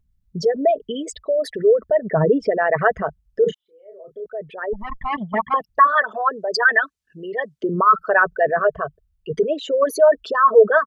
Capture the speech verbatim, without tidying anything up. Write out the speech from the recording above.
जब मैं east coast road पर गाड़ी चला रहा था तो शेयर ऑटो का ड्राइवर का लगातार हॉर्न बजाना मेरा दिमाग खराब कर रहा था। इतने शोर से और क्या होगा,